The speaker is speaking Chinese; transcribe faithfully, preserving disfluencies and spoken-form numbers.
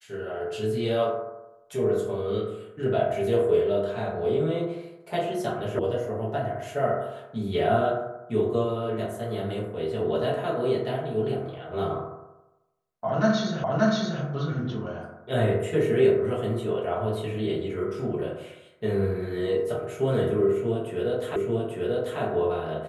是的，直接就是从日本直接回了泰国，因为开始想的是我的时候办点事儿，也有个两三年没回去。我在泰国也待了有两年了。哦，那其实好，那其实还不是很久哎。哎，确实也不是很久，然后其实也一直住着。嗯，怎么说呢？就是说觉得泰说觉得泰国吧，